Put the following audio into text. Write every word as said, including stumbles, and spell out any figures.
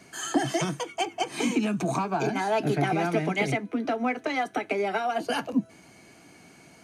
Y lo empujaba. Y nada, quitabas, te ponías en punto muerto y hasta que llegabas a...